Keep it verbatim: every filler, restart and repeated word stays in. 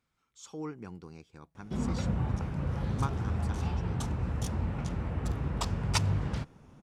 서울 명동에 개업한 세션 음악 감상